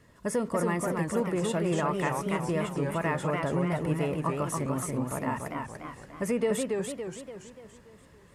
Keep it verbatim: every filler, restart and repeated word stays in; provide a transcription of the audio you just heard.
Az önkormányzati klub és a Lila Akác nyugdíjas klub varázsolta ünnepivé a kaszinó színpadát. Az idős